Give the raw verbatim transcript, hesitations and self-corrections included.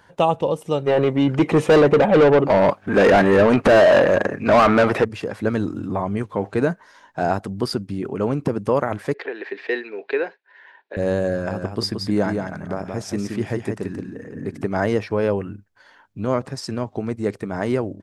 بتاعته اصلا يعني بيديك رسالة كده حلوة برضه. اه لا يعني لو انت آه، نوعا ما ما بتحبش الافلام العميقة وكده، آه، هتتبسط بيه. ولو انت بتدور على الفكرة اللي في الفيلم وكده، آه، هتتبسط بيه. يعني يعني بحس ان في حتة ال- الاجتماعية شوية، والنوع تحس ان هو كوميديا اجتماعية